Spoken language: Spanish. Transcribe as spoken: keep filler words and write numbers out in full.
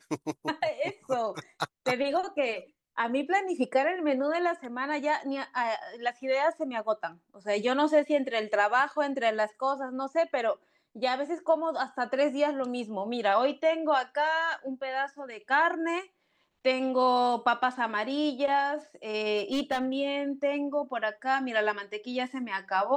Eso, te digo que a mí planificar el menú de la semana ya ni a, a, las ideas se me agotan. O sea, yo no sé si entre el trabajo, entre las cosas, no sé, pero ya a veces como hasta tres días lo mismo. Mira, hoy tengo acá un pedazo de carne, tengo papas amarillas eh, y también tengo por acá, mira, la mantequilla se me acabó,